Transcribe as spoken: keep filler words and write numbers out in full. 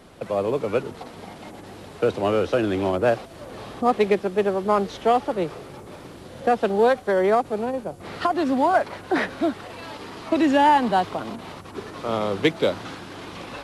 By the look of it, it's the first time I've ever seen anything like that. I think it's a bit of a monstrosity. It doesn't work very often either. How does it work? Who designed that one? Uh, Victor.